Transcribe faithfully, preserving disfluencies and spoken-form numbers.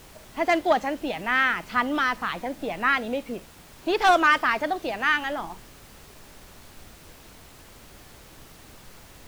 ถ้าฉันกลัวฉันเสียหน้าฉันมาสายฉันเสียหน้านี้ไม่ผิดนี่เธอมาสายฉันต้องเสียหน้างั้นเหรอ